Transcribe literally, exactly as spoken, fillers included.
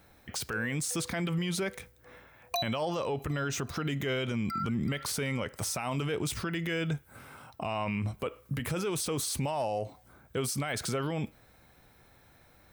experience this kind of music. And all the openers were pretty good, and the mixing, like the sound of it was pretty good. Um, but because it was so small, it was nice because everyone